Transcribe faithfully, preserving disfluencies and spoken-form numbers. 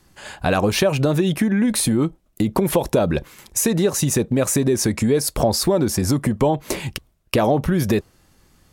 à la recherche d'un véhicule luxueux et confortable. C'est dire si cette Mercedes E Q S prend soin de ses occupants, car en plus d'être